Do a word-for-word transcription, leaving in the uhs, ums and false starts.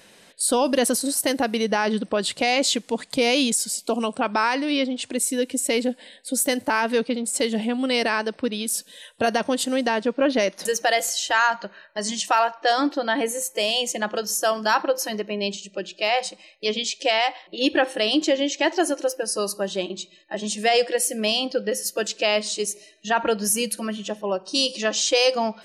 sobre essa sustentabilidade do podcast, porque é isso, se tornou um trabalho e a gente precisa que seja sustentável, que a gente seja remunerada por isso, para dar continuidade ao projeto. Às vezes parece chato, mas a gente fala tanto na resistência, na produção da produção independente de podcast, e a gente quer ir para frente, e a gente quer trazer outras pessoas com a gente. A gente vê aí o crescimento desses podcasts já produzidos, como a gente já falou aqui, que já chegam